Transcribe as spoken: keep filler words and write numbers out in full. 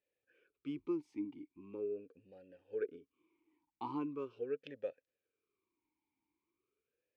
ꯄꯤꯄꯜꯁꯤꯡꯒꯤ ꯃꯑꯣꯡ ꯃꯥꯟꯅ ꯍꯧꯔꯛꯏ꯫ ꯑꯍꯥꯟꯕ ꯍꯧꯔꯛꯂꯤꯕ